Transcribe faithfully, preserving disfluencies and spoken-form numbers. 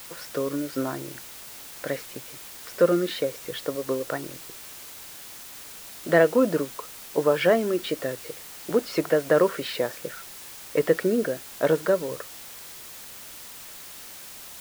в сторону знания, простите, в сторону счастья, чтобы было понятнее. Дорогой друг, уважаемый читатель, будь всегда здоров и счастлив. Эта книга – разговор.